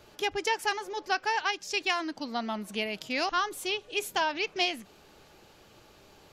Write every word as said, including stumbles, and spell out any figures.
Yapacaksanız mutlaka ayçiçek yağını kullanmanız gerekiyor. Hamsi, istavrit, mezgit.